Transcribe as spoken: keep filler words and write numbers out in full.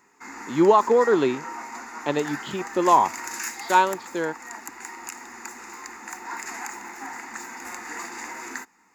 You walk orderly, and that you keep the law. Silence their